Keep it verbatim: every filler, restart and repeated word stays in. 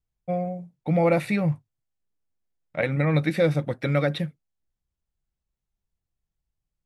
¿Cómo, cómo habrá sido? Al menos noticias de esa cuestión no caché.